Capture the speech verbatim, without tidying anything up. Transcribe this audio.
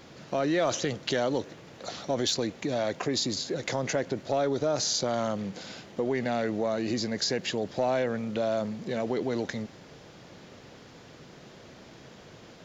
Oh yeah, I think uh, look, obviously uh, Chris is a contracted player with us, um, but we know uh, he's an exceptional player, and um, you know we're, we're looking.